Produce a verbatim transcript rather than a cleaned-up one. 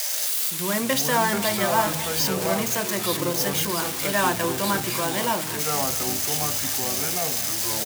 Duen beste abantaila bat, sinkronizatzeko prozesua erabat automatikoa dela da.